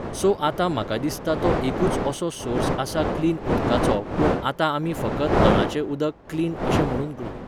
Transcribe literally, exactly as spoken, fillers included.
so आतां म्हाका दिसता तो एकूच असो सोर्स आसा क्लीन उदकाचो पूण आतां आमी फकत नळाचें उदक क्लीन अशें म्हणून